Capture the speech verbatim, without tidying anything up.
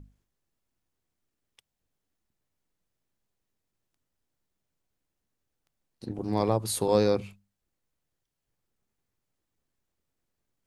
والملعب الصغير.